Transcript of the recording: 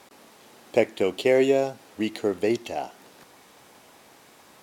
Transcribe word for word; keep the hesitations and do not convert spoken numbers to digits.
Pectocaria recurvata.